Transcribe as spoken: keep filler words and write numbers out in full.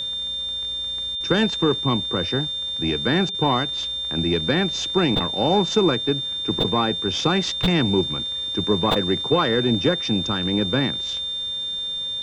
Transfer pump pressure, the advanced parts, and the advanced spring are all selected to provide precise cam movement, to provide required injection timing advance.